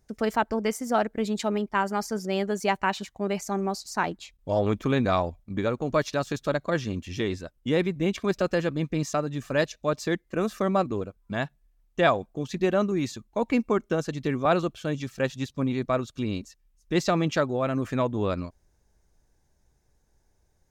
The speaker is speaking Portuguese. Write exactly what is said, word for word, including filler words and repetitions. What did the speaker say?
foi fator decisório para a gente aumentar as nossas vendas e a taxa de conversão no nosso site. Uau, muito legal. Obrigado por compartilhar a sua história com a gente, Geisa. E é evidente que uma estratégia bem pensada de frete pode ser transformadora, né? Theo, considerando isso, qual que é a importância de ter várias opções de frete disponíveis para os clientes, especialmente agora no final do ano?